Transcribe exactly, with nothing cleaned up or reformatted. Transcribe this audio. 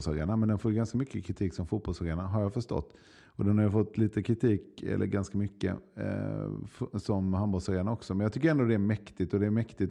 fotbollsarena, men den får ganska mycket kritik som fotbollsarena, har jag förstått. Och den har ju fått lite kritik, eller ganska mycket, eh, f- som handbollsarena också. Men jag tycker ändå det är mäktigt, och det är mäktigt